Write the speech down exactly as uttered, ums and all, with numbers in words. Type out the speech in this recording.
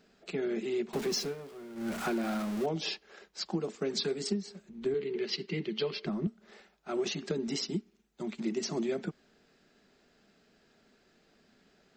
est professeur à la Walsh School of Foreign Services de l'université de Georgetown à Washington D C. Donc il est descendu un peu.